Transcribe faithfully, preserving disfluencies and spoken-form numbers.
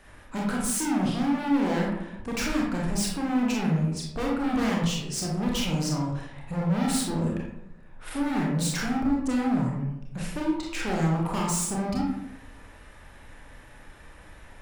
I could see here and there the track of his former journeys, broken branches of witch hazel and moosewood, ferns trampled down, a faint trail across some deep